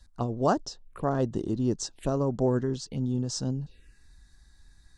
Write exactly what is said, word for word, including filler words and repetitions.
"A what?" cried the idiot's fellow boarders in unison.